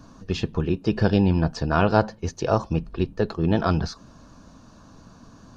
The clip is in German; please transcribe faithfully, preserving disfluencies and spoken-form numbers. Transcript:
Als Politikerin im Nationalrat ist sie auch Mitglied der Grünen Andersrum.